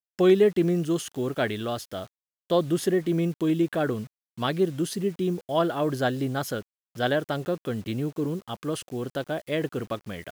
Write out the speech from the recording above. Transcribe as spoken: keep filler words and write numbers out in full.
पयले टिमीन जो स्कोर काडिल्लो आसता, तो दुसरे टिमीन पयलीं काडून, मागीर दुसरी टीम ऑल आवट जाल्ली नासत, जाल्यार तांकां कंटिन्यू करून आपलो स्कोर ताका ऍड करपाक मेळटा.